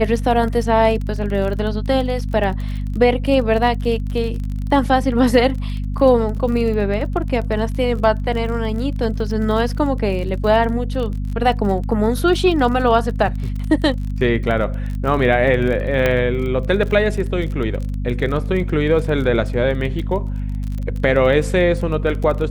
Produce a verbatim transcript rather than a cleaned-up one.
qué restaurantes hay pues alrededor de los hoteles para ver que, ¿verdad? Que, que tan fácil va a ser con, con mi bebé, porque apenas tiene, va a tener un añito, entonces no es como que le pueda dar mucho, ¿verdad? Como, como un sushi no me lo va a aceptar. Sí, claro. No, mira, el, el hotel de playa sí estoy incluido. El que no estoy incluido es el de la Ciudad de México, pero ese es un hotel cuatro